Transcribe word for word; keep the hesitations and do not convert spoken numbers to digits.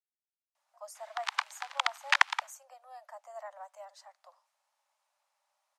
Zerbait izango bazen ezin genuen katedral batean sartu.